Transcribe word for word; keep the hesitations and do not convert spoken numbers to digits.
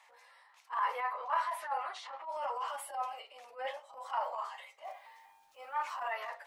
А яг угаахаас өмнө шампугаар угаахаас өмнө энэгээр хуухаа угаах хэрэгтэй. Энэ маань хараа яг